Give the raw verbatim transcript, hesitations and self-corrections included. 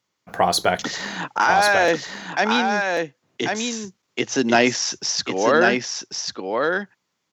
prospect. prospect. Uh, I mean, uh, I mean, it's a nice it's, score. It's a nice score.